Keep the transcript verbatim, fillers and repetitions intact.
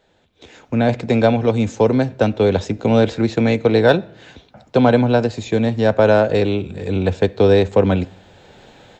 Una vez que tengamos los informes, tanto del A S I P como del Servicio Médico Legal, tomaremos las decisiones ya para el, el efecto de formalización.